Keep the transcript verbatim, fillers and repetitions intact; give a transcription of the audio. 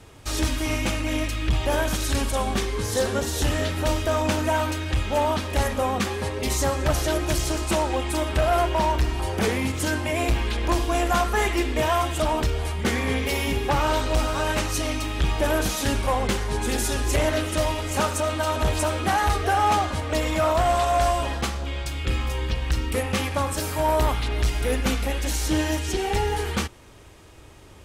是第你的失踪，什么时候都让我感动。你想我想的是做我做的梦，陪着你不会浪费一秒钟。与你划过爱情的时空，全世界的钟吵吵闹闹吵闹都没用。跟你保证过，跟你看着世界。